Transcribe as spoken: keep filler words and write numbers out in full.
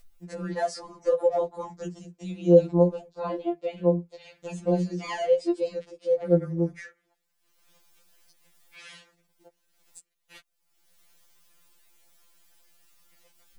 Veo el asunto como competitividad momentánea, pero las cosas de derecho, fíjate que no lo mucho.